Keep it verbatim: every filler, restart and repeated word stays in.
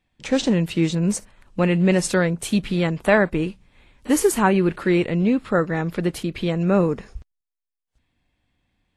nutrition infusions when administering T P N therapy, this is how you would create a new program for the T P N mode.